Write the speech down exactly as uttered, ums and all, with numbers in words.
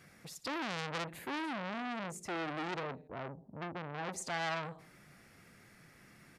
understand what it truly means to lead a, a vegan lifestyle